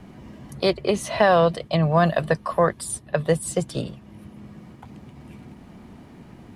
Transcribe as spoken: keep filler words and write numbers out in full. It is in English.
It is held in one of the courts of the city.